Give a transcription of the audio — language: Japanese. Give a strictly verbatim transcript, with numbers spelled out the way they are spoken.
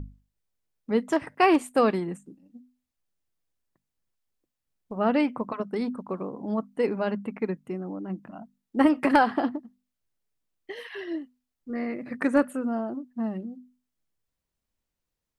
めっちゃ深いストーリーですね。悪い心といい心を持って生まれてくるっていうのもなんか、なんかね、複雑な、はい。